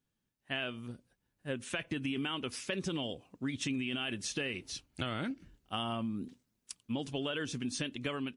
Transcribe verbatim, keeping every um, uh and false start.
have affected the amount of fentanyl reaching the United States. All right. Um, multiple letters have been sent to government